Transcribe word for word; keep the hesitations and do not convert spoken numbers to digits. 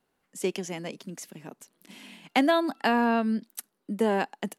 zeker zijn dat ik niks vergat. En dan um, de, het